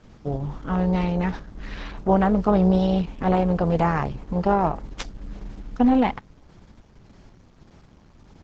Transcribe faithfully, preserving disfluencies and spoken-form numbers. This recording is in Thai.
โอ้เอายังไงนะโบนัสมันก็ไม่มีอะไรมันก็ไม่ได้มันก็ก็นั่นแหละ